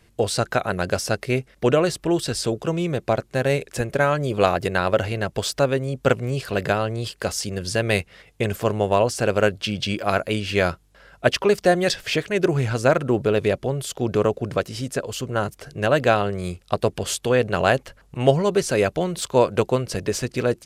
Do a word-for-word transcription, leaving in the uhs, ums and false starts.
Osaka a Nagasaki podali spolu se soukromými partnery centrální vládě návrhy na postavení prvních legálních kasín v zemi, informoval server G G R Asia. Ačkoliv téměř všechny druhy hazardu byly v Japonsku do roku dva tisíce osmnáct nelegální, a to po sto jedna let, mohlo by se Japonsko do konce desetiletí